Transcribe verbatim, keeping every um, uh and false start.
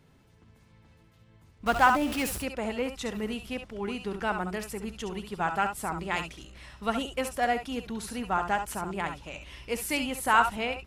बता दें कि इसके पहले चिरमिरी के पोड़ी दुर्गा मंदिर से भी चोरी की वारदात सामने आई थी। वहीं इस तरह की ये दूसरी वारदात सामने आई है। इससे ये साफ है